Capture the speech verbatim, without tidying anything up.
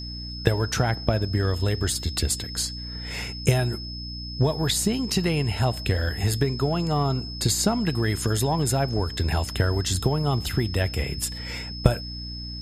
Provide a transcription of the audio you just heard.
that were tracked by the Bureau of Labor Statistics. And what we're seeing today in healthcare has been going on to some degree for as long as I've worked in healthcare, which is going on three decades. But